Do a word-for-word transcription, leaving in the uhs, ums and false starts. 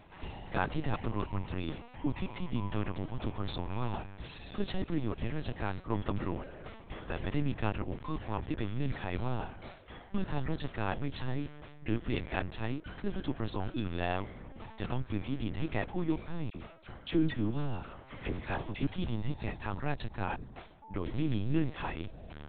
การที่ดาบตำรวจมนตรีอุทิศที่ดินโดยระบุวัตถุประสงค์ว่าเพื่อใช้ประโยชน์ในราชการกรมตำรวจแต่ไม่ได้มีการระบุข้อความที่เป็นเงื่อนไขว่าเมื่อทางราชการไม่ใช้หรือเปลี่ยนการใช้เพื่อวัตถุประสงค์อื่นแล้วจะต้องคืนที่ดินให้แก่ผู้ยกให้จึงถือว่าเป็นการอุทิศที่ดินให้แก่ทางราชการโดยไม่มีเงื่อนไข